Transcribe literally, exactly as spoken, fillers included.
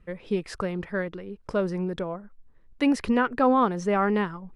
he exclaimed hurriedly, closing the door. Things cannot go on as they are now.